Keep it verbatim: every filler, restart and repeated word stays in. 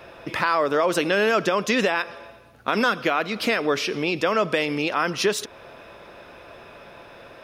power. They're always like, no, no, no, don't do that. I'm not God. You can't worship me. Don't obey me. I'm just